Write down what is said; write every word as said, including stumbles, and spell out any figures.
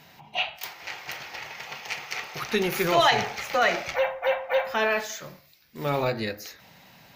Ух ты, нифига. Стой, стой. Хорошо. Молодец.